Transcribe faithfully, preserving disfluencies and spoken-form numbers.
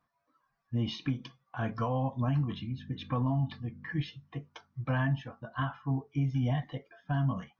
They speak Agaw languages which belong to the Cushitic branch of the Afro-Asiatic family.